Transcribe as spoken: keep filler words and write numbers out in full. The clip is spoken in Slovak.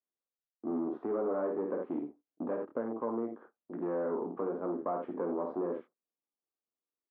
Steven Wright je taký deadpan komik, kde úplne sa mi páči ten vlastne